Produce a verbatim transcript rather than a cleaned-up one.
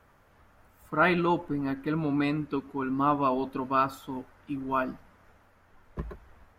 fray Lope en aquel momento colmaba otro vaso igual: